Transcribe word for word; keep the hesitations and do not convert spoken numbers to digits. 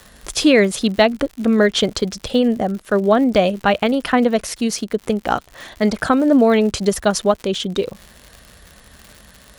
With tears, he begged the merchant to detain them for one day by any kind of excuse he could think of, and to come in the morning to discuss what they should do.